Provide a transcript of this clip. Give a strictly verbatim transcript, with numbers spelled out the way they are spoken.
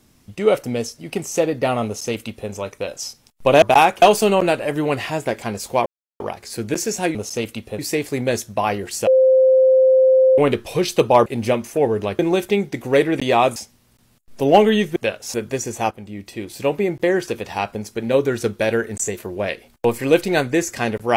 you do have to miss, you can set it down on the safety pins like this. But at the back, I also know not everyone has that kind of squat rack, so this is how you the safety pin you safely miss by yourself. You're going to push the bar and jump forward. Like in lifting, the greater the odds, the longer you've been this, that this has happened to you too. So don't be embarrassed if it happens, but know there's a better and safer way. So if you're lifting on this kind of rack,